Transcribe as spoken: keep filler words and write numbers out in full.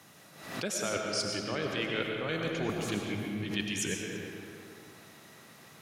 Deshalb müssen wir neue Wege, neue Methoden finden, wie wir diese